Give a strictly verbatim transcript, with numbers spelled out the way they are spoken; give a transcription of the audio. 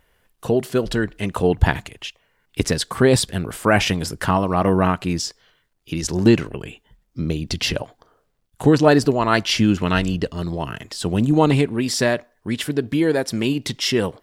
Cold filtered and cold packaged. It's as crisp and refreshing as the Colorado Rockies. It is literally made to chill. Coors Light is the one I choose when I need to unwind. So when you want to hit reset, reach for the beer that's made to chill.